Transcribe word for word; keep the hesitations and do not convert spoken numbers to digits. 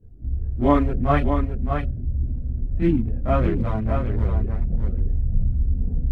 one that might, one that might feed others on others on that word.